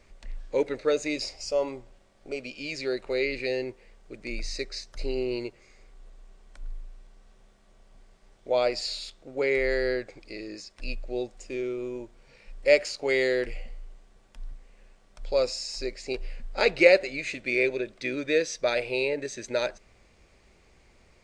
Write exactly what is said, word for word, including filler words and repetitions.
Open parentheses, some maybe easier equation would be sixteen y squared is equal to x squared plus sixteen. I get that you should be able to do this by hand. This is not